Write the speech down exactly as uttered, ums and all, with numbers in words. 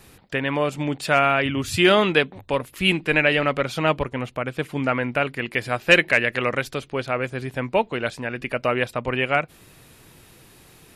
tenemos mucha ilusión de por fin tener allá una persona, porque nos parece fundamental que el que se acerca, ya que los restos pues a veces dicen poco y la señalética todavía está por llegar,